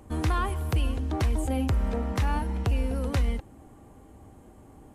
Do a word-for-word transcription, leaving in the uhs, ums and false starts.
My feet, they say